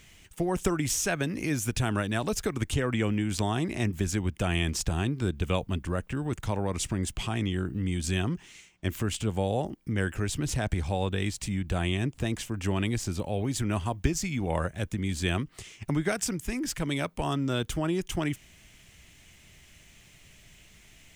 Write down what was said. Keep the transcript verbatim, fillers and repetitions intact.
four thirty-seven is the time right now. Let's go to the K R D O Newsline and visit with Diane Stein, the development director with Colorado Springs Pioneer Museum. And first of all, Merry Christmas, Happy Holidays to you, Diane. Thanks for joining us as always. We know how busy you are at the museum. And we've got some things coming up on the twentieth, twenty-first.